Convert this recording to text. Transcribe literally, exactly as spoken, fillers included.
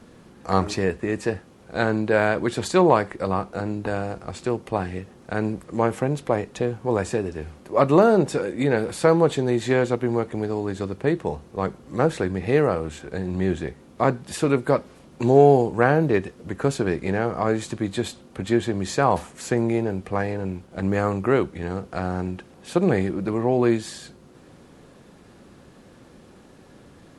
armchair theatre, and uh, which I still like a lot, and uh, I still play it, and my friends play it too. Well, they say they do. I'd learned, uh, you know, so much in these years I've been working with all these other people, like mostly my heroes in music. I sort of got more rounded because of it, you know. I used to be just producing myself, singing and playing and, and my own group, you know, and suddenly there were all these